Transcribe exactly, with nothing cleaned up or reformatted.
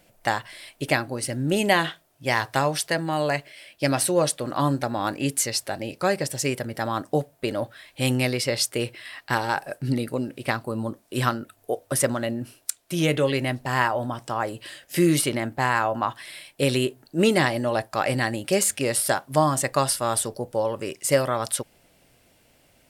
että ikään kuin se minä jää taustemmalle ja mä suostun antamaan itsestäni kaikesta siitä, mitä mä oon oppinut hengellisesti, ää, niin kuin ikään kuin mun ihan semmoinen tiedollinen pääoma tai fyysinen pääoma. Eli minä en olekaan enää niin keskiössä, vaan se kasvaa sukupolvi, seuraavat sukupolvi.